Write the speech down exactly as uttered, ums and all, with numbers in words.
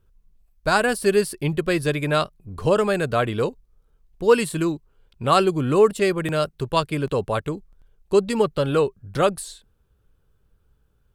పారాసిరిస్ ఇంటిపై జరిగిన ఘోరమైన దాడిలో పోలీసులు నాలుగు లోడ్ చేయబడిన తుపాకీలతో పాటు కొద్ది మొత్తంలో డ్రగ్స్